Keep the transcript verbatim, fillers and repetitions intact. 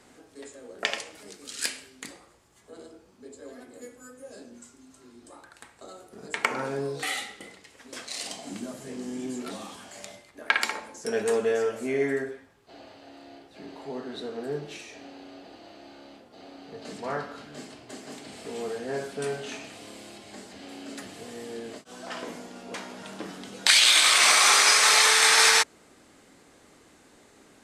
Bitch, I like uh, bitch, I like paper again. Nice. Nothing. Gonna go down here. Three quarters of an inch. Hit the mark. One and a half inch. And